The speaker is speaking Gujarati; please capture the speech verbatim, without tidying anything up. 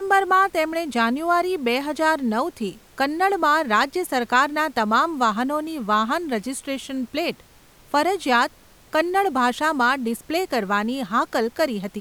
ડિસેમ્બરમાં તેમણે જાન્યુઆરી બે હજાર નવથી કન્નડમાં રાજ્ય સરકારના તમામ વાહનોની વાહન રજિસ્ટ્રેશન પ્લેટ ફરજિયાત કન્નડ ભાષામાં ડિસ્પ્લે કરવાની હાકલ કરી હતી.